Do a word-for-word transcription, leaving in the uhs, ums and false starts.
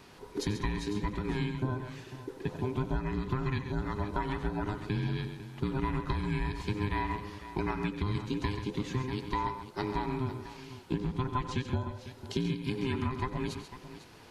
Sistemi botanico e quando vanno trovare una campagna fuori che dovranno seguire un ambito di solito andando il dottor Pacifico che è il protagonista